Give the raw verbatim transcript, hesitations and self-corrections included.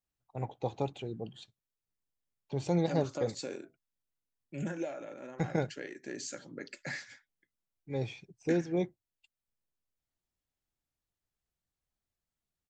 انا كنت هختار تري برضه صح. كنت مستني ان احنا انا اخترت نتخانق. سيد. لا لا لا انا معاك تري تري السكند بيك. ماشي، سيرز بيك.